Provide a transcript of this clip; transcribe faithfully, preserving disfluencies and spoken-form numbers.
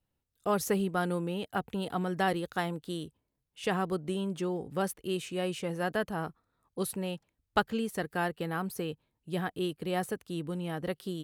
اور صحیح معنوں میں اپنی عملداری قائم کی شہاب الدین جو وسط ایشیائی شہزادہ تھا اس نے پکھلی سرکار کے نام سے یہاں ایک ریاست کی بنیاد رکھی ۔